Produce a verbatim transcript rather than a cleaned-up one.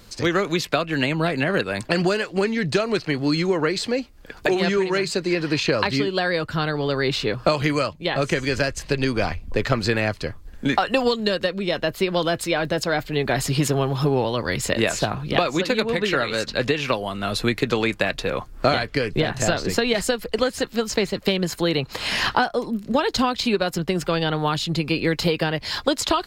We wrote, we spelled your name right and everything. And when when you're done with me, will you erase me? Or yeah, will you erase much. At the end of the show? Actually, you... Larry O'Connor will erase you. Oh, he will? Yes. Okay, because that's the new guy that comes in after. Uh, no, well, no, that we yeah, that's the well, that's yeah, that's our afternoon guy. So he's the one who will erase it. Yes, so yeah. But we so took a picture of it, a digital one though, so we could delete that too. All yeah. right, good, yeah. Fantastic. So, so yeah, so let's let's face it, fame is fleeting. I uh, want to talk to you about some things going on in Washington. Get your take on it. Let's talk